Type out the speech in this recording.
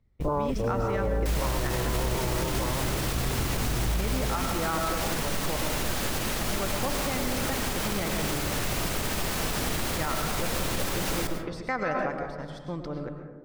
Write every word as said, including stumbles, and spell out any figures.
Viisi asiaa, jotka on nähdä. Neljä asiaa, jotka voit koskea. Voit koskea niitä ja sen jälkeen niitä. Ja jos, jos, jos, jos sä kävelet vaikka jossain, jos tuntuu niin kuin